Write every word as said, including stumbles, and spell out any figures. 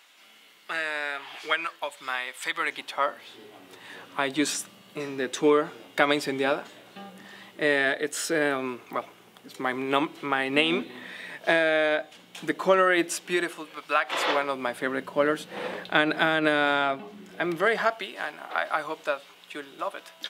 Uh, one of my favorite guitars I used in the tour Cama Incendiada. Uh, it's um, well, it's my num my name. Uh, the color, it's beautiful. The black is one of my favorite colors, and and uh, I'm very happy, and I, I hope that you love it.